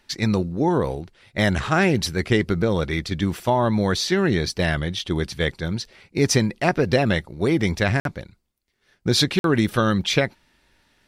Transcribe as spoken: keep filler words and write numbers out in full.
in the world and hides the capability to do far more serious damage to its victims, it's an epidemic waiting to happen. The security firm Check